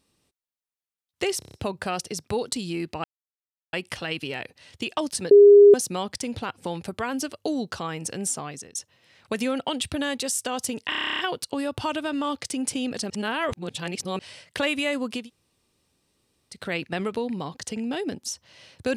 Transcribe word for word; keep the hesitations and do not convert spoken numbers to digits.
This podcast is brought to you by Klaviyo, the ultimate marketing platform for brands of all kinds and sizes. Whether you're an entrepreneur just starting out or you're part of a marketing team at a Chinese norm, Klaviyo will give you to create memorable marketing moments. Build